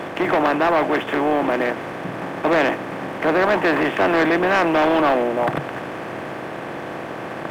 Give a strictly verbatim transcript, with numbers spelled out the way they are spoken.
chi comandava questi uomini. Va bene, praticamente si stanno eliminando a uno a uno.